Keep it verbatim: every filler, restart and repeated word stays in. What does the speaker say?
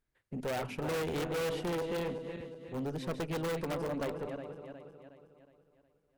কিন্তু আসলে এই বয়সে এসে বন্ধুদের সাথে গেলে তোমার কোনো দায়িত্ব